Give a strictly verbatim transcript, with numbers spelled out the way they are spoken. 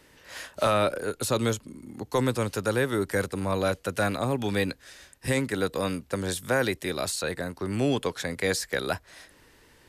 Uh, sä oot myös kommentoinut tätä levyä kertomalla, että tämän albumin henkilöt on tämmöisessä välitilassa ikään kuin muutoksen keskellä.